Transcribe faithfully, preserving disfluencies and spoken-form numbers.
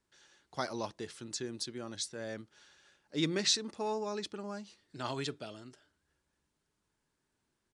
quite a lot different to him, to be honest. Um, are you missing Paul while he's been away? No, he's a bellend.